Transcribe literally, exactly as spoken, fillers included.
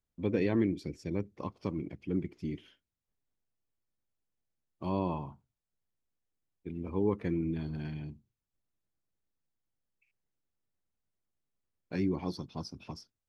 بدأ يعمل مسلسلات اكتر من افلام بكتير. اه، اللي هو كان آه ايوه، حصل حصل حصل.